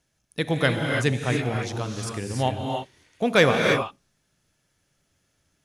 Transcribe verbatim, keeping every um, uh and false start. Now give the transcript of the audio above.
で今回もゼミ開講の時間ですけれども、今回は